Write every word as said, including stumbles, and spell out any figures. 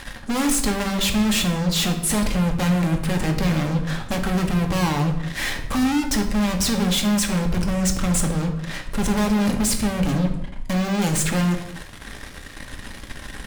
Less range motion should set your boundary further down, like a living ball. Plan to open observations where it becomes possible, for the weather it was fading, and the mist rather